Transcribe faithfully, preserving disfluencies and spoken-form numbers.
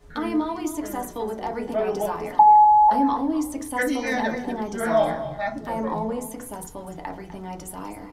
I am always successful with everything I desire. I am always successful with everything I desire. I am always successful with everything I desire.